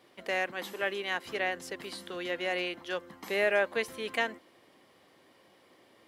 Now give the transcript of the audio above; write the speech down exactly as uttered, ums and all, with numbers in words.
Terme sulla linea Firenze, Pistoia, Viareggio. Per questi cantieri